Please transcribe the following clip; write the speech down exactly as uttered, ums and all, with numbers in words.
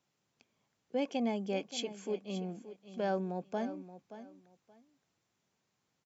where can I get Cheap Food in Belmopan